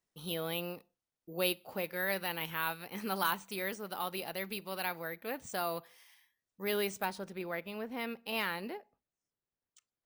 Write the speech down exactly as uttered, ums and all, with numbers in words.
healing way quicker than I have in the last years with all the other people that I've worked with. So really special to be working with him. And